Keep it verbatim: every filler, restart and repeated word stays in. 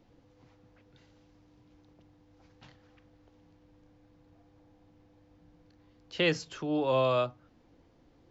chase to a